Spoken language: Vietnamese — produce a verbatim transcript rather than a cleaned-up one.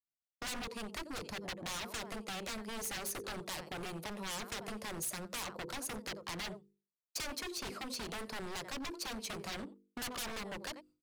là một hình thức nghệ thuật độc đáo và tinh tế đang ghi dấu sự tồn tại của nền văn hóa và tinh thần sáng tạo của các dân tộc Á Đông. Tranh trúc chỉ không chỉ đơn thuần là các bức tranh truyền thống, mà còn là một cách